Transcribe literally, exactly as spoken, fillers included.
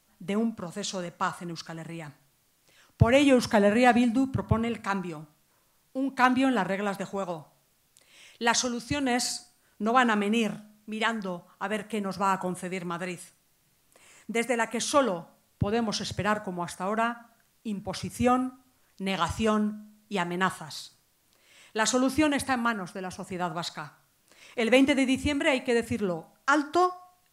de un proceso de paz en Euskal Herria. Por ello, Euskal Herria Bildu propone el cambio, un cambio en las reglas de juego. Las soluciones no van a venir mirando a ver qué nos va a conceder Madrid, desde la que solo podemos esperar, como hasta ahora, imposición, negación y amenazas. La solución está en manos de la sociedad vasca. El veinte de diciembre, hay que decirlo alto